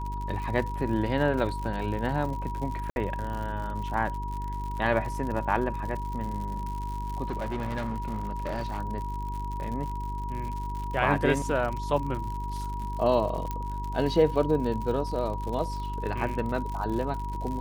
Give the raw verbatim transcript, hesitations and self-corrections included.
الحاجات اللي هنا لو استغليناها ممكن تكون كفاية. انا مش عارف يعني بحس اني بتعلم حاجات من كتب قديمة هنا ممكن ما تلاقيهاش على النت، فاهمني؟ مم. يعني انت بعدين لسه مصمم. اه انا شايف برضو ان الدراسة في مصر الى مم. حد ما بتعلمك تكون